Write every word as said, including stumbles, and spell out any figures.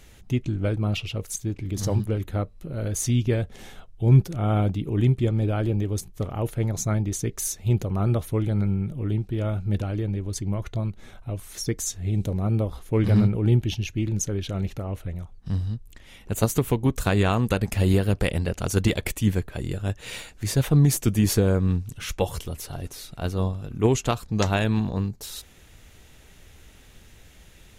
Titel, Weltmeisterschaftstitel, Gesamtweltcup-Siege äh, und äh, die Olympiamedaillen, die was der Aufhänger sein, die sechs hintereinander folgenden Olympiamedaillen, die was sie gemacht haben, auf sechs hintereinander folgenden mhm. Olympischen Spielen, das ist eigentlich der Aufhänger. Mhm. Jetzt hast du vor gut drei Jahren deine Karriere beendet, also die aktive Karriere. Wie sehr vermisst du diese ähm, Sportlerzeit? Also losstarten daheim und